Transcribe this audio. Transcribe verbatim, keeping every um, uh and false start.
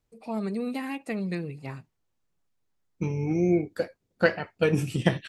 พอมันยุ่งยากจังเลยอะอืมก็ก็แอปเปิลเนี่ย